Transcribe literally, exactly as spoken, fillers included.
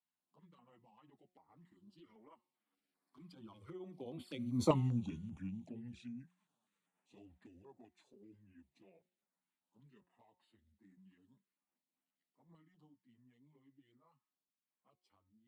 咁但係買咗個版權之後啦，咁就由香港聖心影片公司就做一個創業作，咁就拍成電影。咁喺呢套電影裏邊啦，阿陳